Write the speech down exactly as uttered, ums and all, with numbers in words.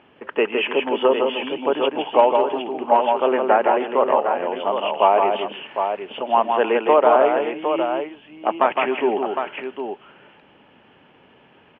Característica nos anos ímpares por causa do, do nosso calendário eleitoral. Né? Os anos pares, pares são anos eleitorais, eleitorais e a partir do... A partir do